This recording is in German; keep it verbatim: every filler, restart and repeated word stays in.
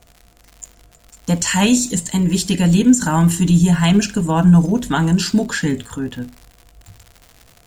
Der Teich ist ein wichtiger Lebensraum für die hier heimisch gewordene Rotwangen-Schmuckschildkröte.